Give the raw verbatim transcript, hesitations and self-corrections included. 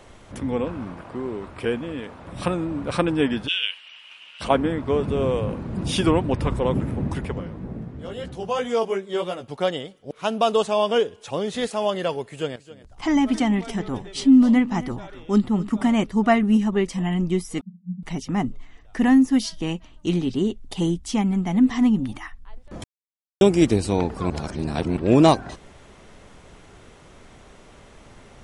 같은 거는 그 괜히 하는 하는 얘기지 감히 그 저 시도를 못할 거라 그렇게, 그렇게 봐요. 연일 도발 위협을 이어가는 북한이 한반도 상황을 전시 상황이라고 규정했습니다. 텔레비전을 켜도 신문을 봐도 온통 북한의 도발 위협을 전하는 뉴스. 하지만 그런 소식에 일일이 개의치 않는다는 반응입니다. 여기 돼서 그런 말이나 아니면 워낙